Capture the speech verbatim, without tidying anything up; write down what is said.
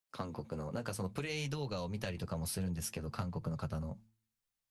韓国の。なんかそのプレイ動画を見たりとかもするんですけど、韓国の方の。